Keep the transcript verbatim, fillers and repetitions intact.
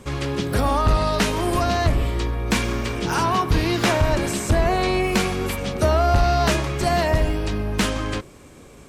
Call away, I'll be there to save the day.